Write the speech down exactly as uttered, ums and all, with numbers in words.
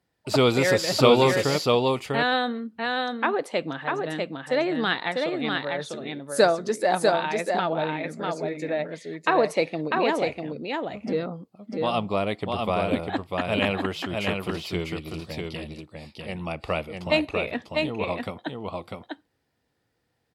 So is this a solo trip? Solo trip? Um, um, I would take my husband. I would take my husband. Today is my actual, Today is my actual anniversary. So just to so just it's my wedding. It's my wedding today. today. I would take him with me. I would take him with me. I like him. Okay. Well, I'm glad I could well, provide. I could provide an anniversary an trip anniversary for the two of you to the Grand Canyon in my private plane. Thank you. You're welcome. You're welcome.